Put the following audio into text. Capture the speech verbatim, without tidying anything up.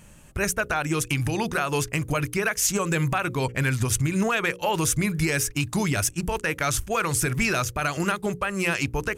prestatarios involucrados en cualquier acción de embargo en el dos mil nueve o dos mil diez y cuyas hipotecas fueron servidas para una compañía hipotecaria